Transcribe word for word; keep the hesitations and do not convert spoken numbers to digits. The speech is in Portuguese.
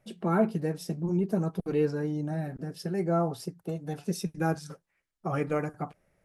de parque, deve ser bonita a natureza aí, né? Deve ser legal. Se tem, deve ter cidades ao redor da capital